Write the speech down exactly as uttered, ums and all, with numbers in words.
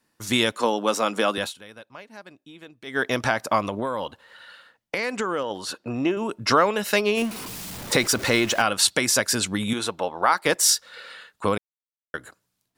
vehicle was unveiled yesterday that might have an even bigger impact on the world. Anduril's new drone thingy takes a page out of SpaceX's reusable rockets. Quoting,